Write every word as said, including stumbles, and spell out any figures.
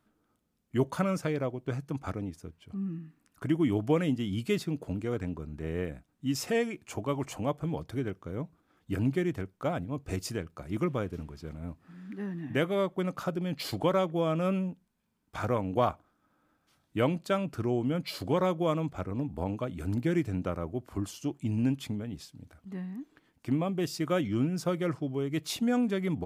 욕하는 사이라고 또 했던 발언이 있었죠. 음. 그리고 요번에 이제 이게 지금 공개가 된 건데 이 세 조각을 종합하면 어떻게 될까요? 연결이 될까 아니면 배치될까 이걸 봐야 되는 거잖아요. 네네. 내가 갖고 있는 카드면 죽어라고 하는 발언과 영장 들어오면 죽어라고 하는 발언은 뭔가 연결이 된다라고 볼 수 있는 측면이 있습니다. 네. 김만배 씨가 윤석열 후보에게 치명적인